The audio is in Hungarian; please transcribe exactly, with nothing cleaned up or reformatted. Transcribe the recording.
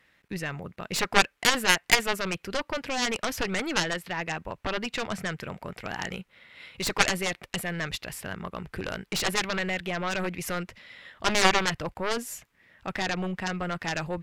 üzemmódba. És akkor ez, a, ez az, amit tudok kontrollálni, az, hogy mennyivel lesz drágább a paradicsom, azt nem tudom kontrollálni. És akkor ezért ezen nem stresszelem magam külön. És ezért van energiám arra, hogy viszont ami örömet okoz, akár a munkámban, akár a